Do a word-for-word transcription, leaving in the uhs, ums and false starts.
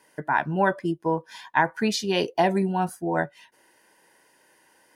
by more people. I appreciate everyone for